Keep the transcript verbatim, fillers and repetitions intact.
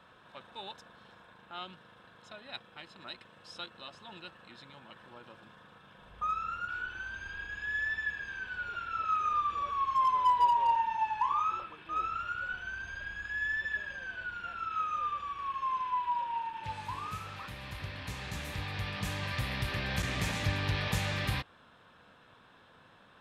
I bought. Um, so yeah, how to make soap last longer using your microwave oven.